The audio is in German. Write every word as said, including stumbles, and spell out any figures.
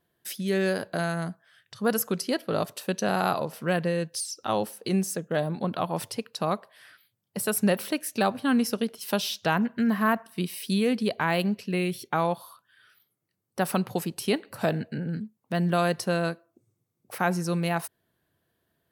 viel äh, drüber diskutiert wurde auf Twitter, auf Reddit, auf Instagram und auch auf TikTok, ist, dass Netflix, glaube ich, noch nicht so richtig verstanden hat, wie viel die eigentlich auch davon profitieren könnten, wenn Leute quasi so mehr